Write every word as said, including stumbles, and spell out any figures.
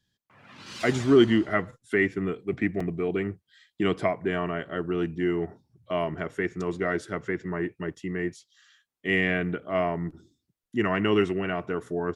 I just really do have faith in the, the people in the building, you know, top down. I, I really do um, have faith in those guys, have faith in my, my teammates. And, um, you know, I know there's a win out there for us.